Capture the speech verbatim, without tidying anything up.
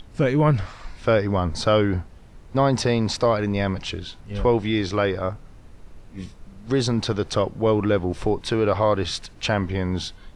thirty-one. thirty-one. So nineteen, started in the amateurs. Yeah. twelve years later, you've risen to the top, world level, fought two of the hardest champions